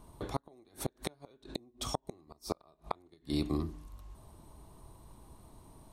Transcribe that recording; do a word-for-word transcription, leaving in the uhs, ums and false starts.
der Packung der Fettgehalt in Trockenmasse angegeben.